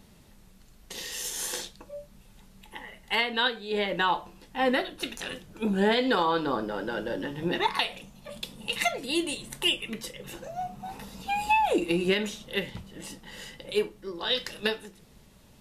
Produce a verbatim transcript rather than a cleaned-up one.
Eh no, yeah, no. Eh no, no, no, no, no, no, no. خليني يمشي like